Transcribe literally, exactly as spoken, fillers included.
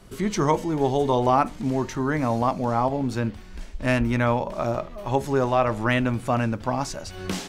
The future hopefully will hold a lot more touring and a lot more albums and, and you know, uh, hopefully a lot of random fun in the process.